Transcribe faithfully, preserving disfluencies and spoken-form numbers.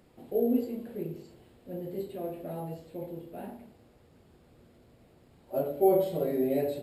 always increase when the discharge valve is throttled back? Unfortunately, the answer